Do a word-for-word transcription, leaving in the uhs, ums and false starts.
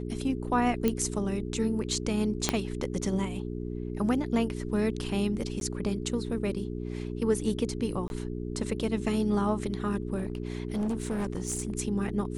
A few quiet weeks followed, during which Dan chafed at the delay, and when at length word came that his credentials were ready, he was eager to be off, to forget a vain love in hard work, and live for others, since he might not